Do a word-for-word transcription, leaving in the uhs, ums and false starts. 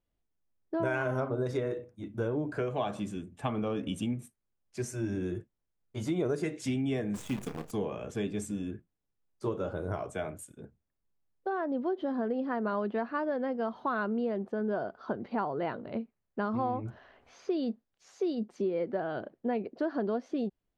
对啊，那他们那些人物刻画，其实他们都已经就是已经有那些经验去怎么做了，所以就是做得很好这样子。对啊，你不觉得很厉害吗？我觉得他的那个画面真的很漂亮诶，然后嗯，细细节的那个，就很多细。